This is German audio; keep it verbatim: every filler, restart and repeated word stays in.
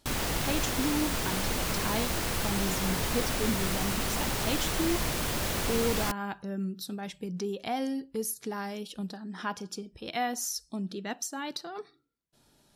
Page View, manche Datei von diesem Hit, den wir senden, ist ein Page View. Oder ähm, zum Beispiel D L ist gleich und dann H T T P S und die Webseite.